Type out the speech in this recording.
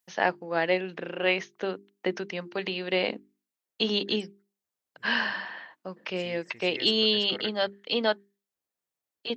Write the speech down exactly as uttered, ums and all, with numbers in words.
a jugar el resto de tu tiempo libre y, y ok, Sí, sí, ok, sí, es, co- es y, y no, correcto. y no, y